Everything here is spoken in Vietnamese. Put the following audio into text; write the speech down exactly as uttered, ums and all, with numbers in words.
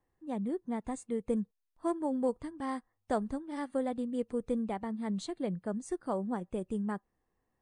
Nhà nước Nga tát ét đưa tin, hôm mùng một tháng ba, Tổng thống Nga Vladimir Putin đã ban hành sắc lệnh cấm xuất khẩu ngoại tệ tiền mặt.